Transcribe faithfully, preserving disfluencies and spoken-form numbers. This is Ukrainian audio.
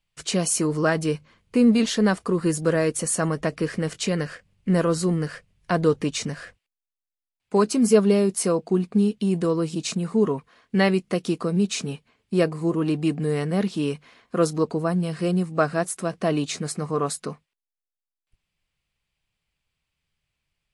В часі у владі, тим більше навкруги збирається саме таких невчених, нерозумних, а дотичних. Потім з'являються окультні і ідеологічні гуру, навіть такі комічні, як гуру лібідної енергії, розблокування генів багатства та лічностного росту.